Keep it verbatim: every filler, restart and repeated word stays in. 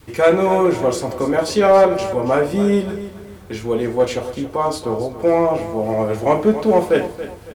les canaux, je vois le centre commercial, je vois ma ville, je vois les voitures qui passent, le rond-point, je vois, je vois un peu de tout en fait.